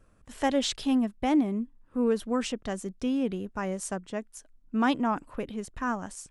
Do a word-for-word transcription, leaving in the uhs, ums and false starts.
The fetish king of Benin, who was worshipped as a deity by his subjects, might not quit his palace.